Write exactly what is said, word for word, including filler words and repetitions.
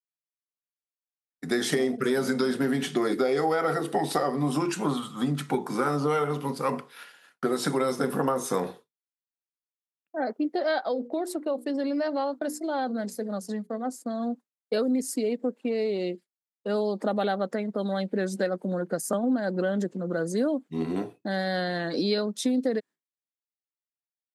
E deixei a empresa em dois mil e vinte e dois. Daí eu era responsável, nos últimos vinte e poucos anos, eu era responsável pela segurança da informação. É, o curso que eu fiz, ele levava para esse lado, né, de segurança de informação. Eu iniciei porque eu trabalhava até então numa empresa de telecomunicação, né, grande aqui no Brasil, uhum. é, e eu tinha interesse